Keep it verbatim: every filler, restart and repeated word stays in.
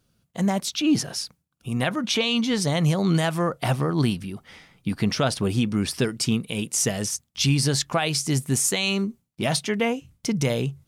And that's Jesus. He never changes, and he'll never, ever leave you. You can trust what Hebrews thirteen eight says. Jesus Christ is the same yesterday, today,